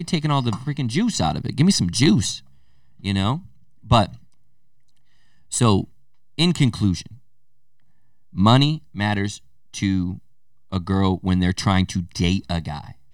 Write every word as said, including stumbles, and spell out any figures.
You're taking all the freaking juice out of it. Give me some juice, you know? But, so, in conclusion, money matters to a girl when they're trying to date a guy.